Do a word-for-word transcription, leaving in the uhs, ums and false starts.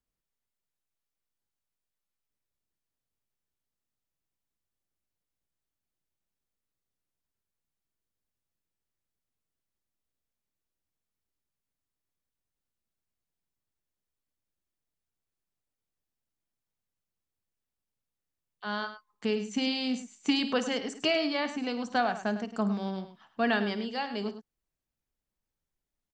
Ah, ok, sí, sí, pues e- es que a ella sí le gusta bastante como, bueno, a mi amiga le gusta